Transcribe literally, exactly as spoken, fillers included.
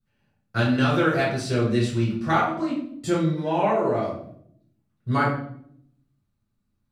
Another episode this week, probably tomorrow. My